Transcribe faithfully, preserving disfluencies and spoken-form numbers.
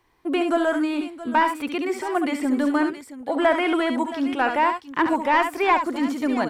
बेंगालरनि बास टिकेटनि सोमोन्दै सोंदोंमोन, अब्ला रेलवे बुकिं क्लार्कआ आंखौ गाज्रि आखु दिन्थिदोंमोन।